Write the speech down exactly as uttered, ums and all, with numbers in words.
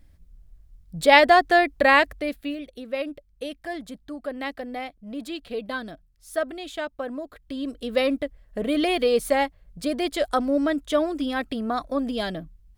जैदातर ट्रैक ते field event एकल जित्तु कन्नै कन्नै निजी खेढां न, सभनें शा प्रमुख टीम इवेंट रिलेऽ रेस ऐ जेह्‌दे च अमूमन च'ऊं दियां टीमां होंदियां न।